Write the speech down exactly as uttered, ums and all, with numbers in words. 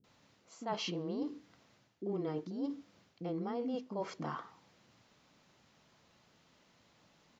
sashimi, unagi, and maili kofta.